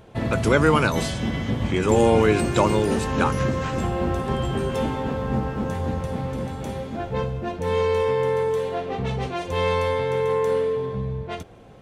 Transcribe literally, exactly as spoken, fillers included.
But to everyone else, she is always Donald's duck.